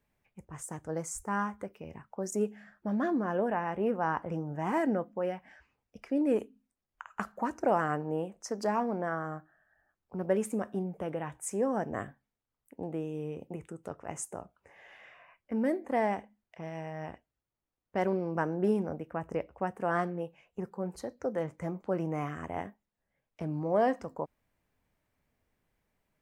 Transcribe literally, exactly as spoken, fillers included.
È passato l'estate che era così, ma mamma allora arriva l'inverno poi è... e quindi a quattro anni c'è già una, una bellissima integrazione di, di tutto questo. E mentre eh, per un bambino di quattro anni il concetto del tempo lineare è molto complesso,